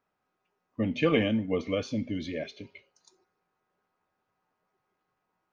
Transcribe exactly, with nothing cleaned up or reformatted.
Quintilian was less enthusiastic.